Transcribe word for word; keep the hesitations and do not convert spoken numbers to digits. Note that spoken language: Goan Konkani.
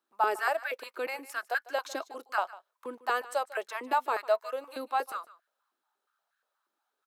बाजारपेठीकडेन सतत लक्ष उरता पूण तांचो प्रचंड फायदो करून घेवपाचो.